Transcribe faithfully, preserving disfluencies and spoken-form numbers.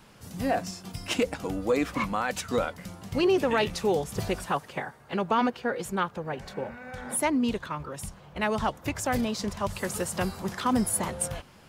Yes. Get away from my truck. We need the right tools to fix healthcare, and Obamacare is not the right tool. Send me to Congress, and I will help fix our nation's healthcare system with common sense.